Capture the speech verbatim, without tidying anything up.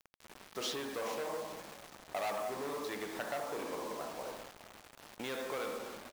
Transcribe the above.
তো সেই দশক রাতগুলো জেগে থাকার পরিকল্পনা করেন, নিয়ত করেন